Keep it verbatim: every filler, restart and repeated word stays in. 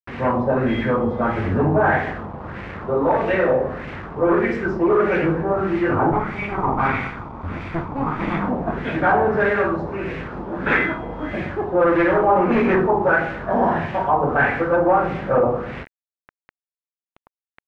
from suddenly troubles started to look back. The law there prohibits the sale of a different religion. How much do you know? You can't sell it on the street. So they don't want to leave, they put that on the back. But that one, uh,